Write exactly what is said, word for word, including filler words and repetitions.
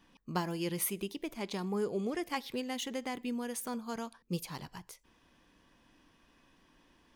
برای رسیدگی به تجمع امور تکمیل نشده در بیمارستان‌ها را می‌طلبد.